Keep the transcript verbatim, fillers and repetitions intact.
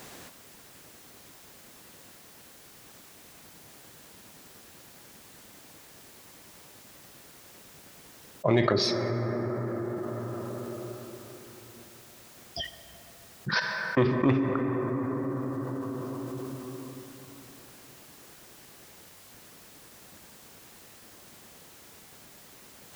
En Écosse.